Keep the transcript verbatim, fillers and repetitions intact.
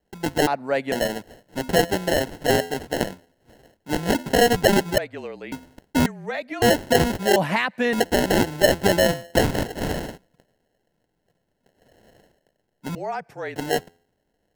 God regularly. Regularly. Irregular things will happen. The more I pray, the more